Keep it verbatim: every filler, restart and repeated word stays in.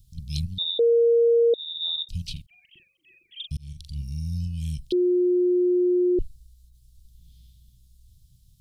the bottom, punch it, and go all the way up.